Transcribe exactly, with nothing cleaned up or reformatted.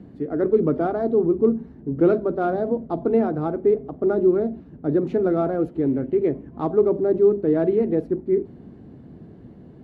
अगर कोई बता रहा है तो बिल्कुल गलत बता रहा है, वो अपने आधार पे अपना जो है अजम्पशन लगा रहा है उसके अंदर, ठीक है। आप लोग अपना जो तैयारी है डेस्क्रिप्टिव